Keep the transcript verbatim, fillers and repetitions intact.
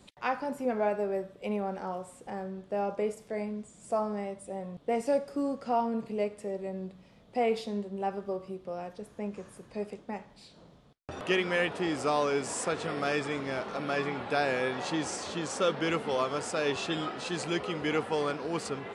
I can't see my brother with anyone else. Um, they are best friends, soulmates, and they're so cool, calm and collected and patient and lovable people. I just think it's a perfect match. Getting married to Izal is such an amazing, uh, amazing day, and she's she's so beautiful. I must say, she she's looking beautiful and awesome.